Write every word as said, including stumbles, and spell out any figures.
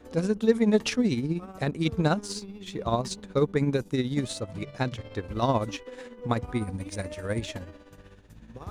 Does it live in a tree and eat nuts? She asked, hoping that the use of the adjective large might be an exaggeration.